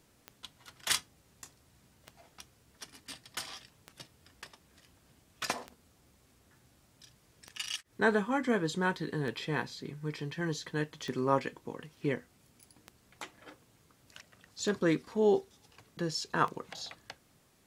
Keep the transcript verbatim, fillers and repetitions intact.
Now the hard drive is mounted in a chassis, which in turn is connected to the logic board, here. Simply pull this outwards.